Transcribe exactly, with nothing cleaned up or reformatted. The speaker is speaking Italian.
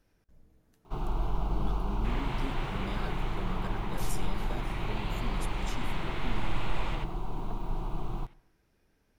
Una community non è altro che una grande azienda con un fine specifico unico.